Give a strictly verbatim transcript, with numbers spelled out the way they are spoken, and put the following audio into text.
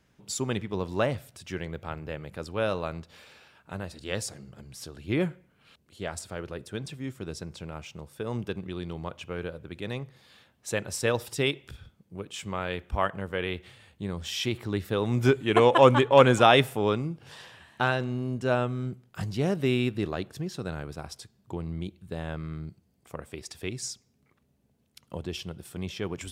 So many people have left during the pandemic as well. And and I said, yes, I'm I'm still here. He asked if I would like to interview for this international film. Didn't really know much about it at the beginning. Sent a self-tape, which my partner very, you know, shakily filmed, you know, on the on his iPhone. And um, and yeah, they they liked me. So then I was asked to go and meet them for a face-to-face audition at the Phoenicia, which was